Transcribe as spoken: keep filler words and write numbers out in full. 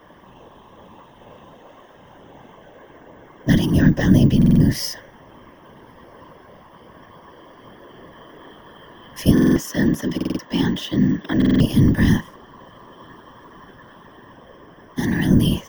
letting your belly be loose. Feeling a sense of expansion under the in-breath and release